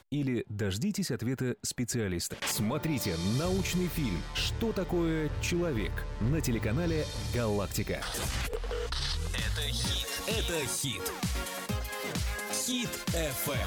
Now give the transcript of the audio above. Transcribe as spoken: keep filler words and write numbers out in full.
Или дождитесь ответа специалиста. Смотрите научный фильм «Что такое человек» на телеканале «Галактика». Это хит. Это хит. Хит эф эм.